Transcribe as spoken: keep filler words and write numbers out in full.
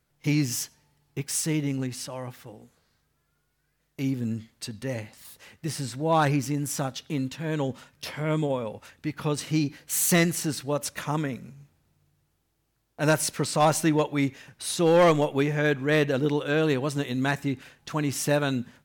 He's exceedingly sorrowful, even to death. This is why he's in such internal turmoil, because he senses what's coming. And that's precisely what we saw and what we heard read a little earlier, wasn't it, in Matthew twenty-seven,